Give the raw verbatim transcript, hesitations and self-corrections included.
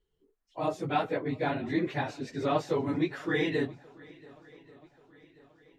Also about that we got in Dreamcast is because also when we created